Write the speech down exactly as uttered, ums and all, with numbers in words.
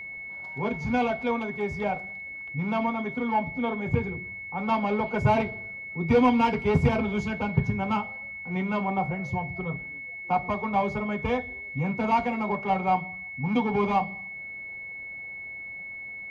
Original అట్లే ఉన్నది కేసీఆర్. నిన్న మొన్న మిత్రులు పంపుతున్నారు మెసేజ్లు, అన్న మళ్ళొక్కసారి ఉద్యమం నాటి కేసీఆర్ను చూసినట్టు అనిపించింది అన్న, నిన్న మొన్న ఫ్రెండ్స్ పంపుతున్నారు. తప్పకుండా అవసరమైతే ఎంత దాకా కొట్లాడదాం, ముందుకు పోదాం.